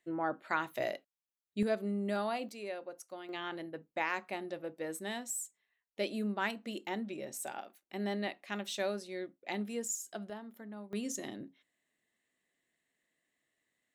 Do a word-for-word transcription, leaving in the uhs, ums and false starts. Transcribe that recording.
more profit. You have no idea what's going on in the back end of a business that you might be envious of. And then it kind of shows you're envious of them for no reason.